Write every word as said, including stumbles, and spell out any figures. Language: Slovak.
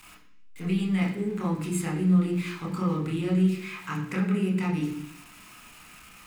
Vínne úponky sa linuli okolo bielých a trbliekavých